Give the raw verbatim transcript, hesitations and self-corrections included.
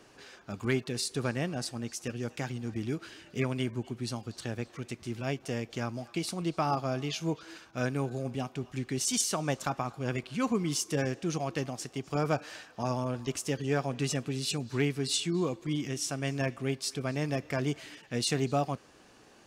uh, Great Stovanen à son extérieur Carino Bello, et on est beaucoup plus en retrait avec Protective Light uh, qui a manqué son départ. Uh, les chevaux uh, n'auront bientôt plus que six cents mètres à parcourir avec Yohomist uh, toujours en tête dans cette épreuve. En extérieur, en deuxième position, Brave Sioux, puis uh, s'amène uh, Great Stovanen uh, calé uh, sur les barres.